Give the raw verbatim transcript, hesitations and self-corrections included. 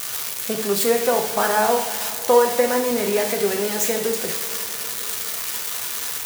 Inclusive quedó parado todo el tema de minería que yo venía haciendo y pues